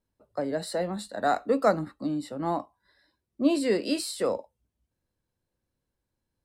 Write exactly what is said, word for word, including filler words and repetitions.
がいらっしゃいましたら、ルカの福音書のにじゅういっ章